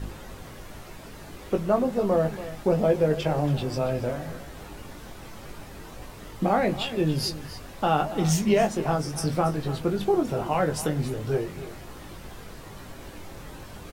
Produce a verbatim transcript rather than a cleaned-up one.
But none of them are without their challenges either. Marriage is, uh, is, yes, it has its advantages, but it's one of the hardest things you'll do.